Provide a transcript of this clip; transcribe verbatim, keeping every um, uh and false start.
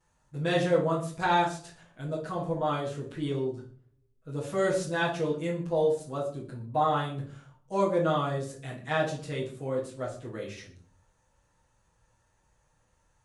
The measure once passed and the compromise repealed, the first natural impulse was to combine, organize, and agitate for its restoration.